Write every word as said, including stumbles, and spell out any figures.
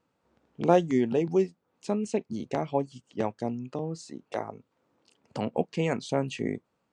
例如你會珍惜而家可以有更多時間同屋企人相處